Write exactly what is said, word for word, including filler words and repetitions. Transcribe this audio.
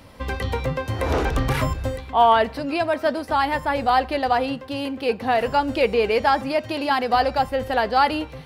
और चुंगी अमर सदू साया साहिवाल के लवाही केन के घर गम के डेरे ताजियत के लिए आने वालों का सिलसिला जारी।